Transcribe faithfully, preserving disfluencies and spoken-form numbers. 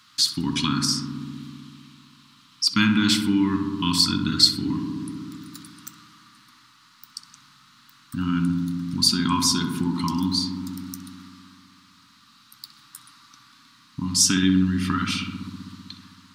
four class. Span dash four, offset dash four. And we'll say offset four columns. I'll save and refresh.